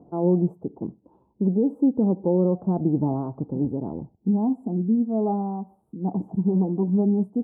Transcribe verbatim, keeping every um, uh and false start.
a logistiku. Kde si toho pol roka bývala, ako to vyzeralo? Ja som bývala na ostrove Lombok v meste,